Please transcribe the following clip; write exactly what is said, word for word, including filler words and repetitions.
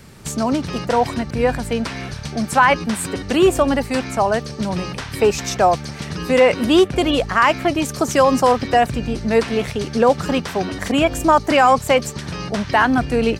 dass noch nicht in trockenen Tüchern sind und zweitens der Preis, den wir dafür zahlen, noch nicht feststeht. Für eine weitere heikle Diskussion sorgen dürfte die mögliche Lockerung vom Kriegsmaterialgesetz und dann natürlich